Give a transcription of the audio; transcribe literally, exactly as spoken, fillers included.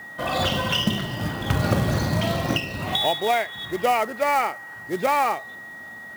All black. Good job, good job, good job.